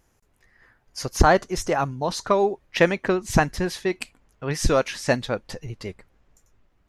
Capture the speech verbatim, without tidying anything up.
Zurzeit ist er am Moscow Chemical Scientific Research Center tätig.